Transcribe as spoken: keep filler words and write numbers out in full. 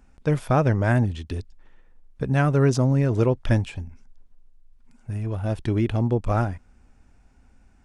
Their father managed it, but now there is only a little pension. They will have to eat humble pie.